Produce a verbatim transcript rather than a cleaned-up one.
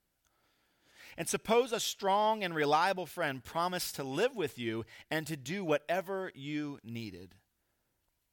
And suppose a strong and reliable friend promised to live with you and to do whatever you needed.